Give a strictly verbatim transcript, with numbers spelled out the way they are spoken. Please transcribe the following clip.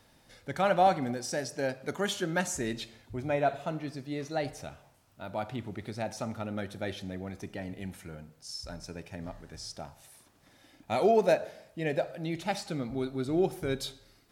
The kind of argument that says the, the Christian message was made up hundreds of years later uh, by people because they had some kind of motivation. They wanted to gain influence, and so they came up with this stuff. Uh, or that, you know, the New Testament was, was authored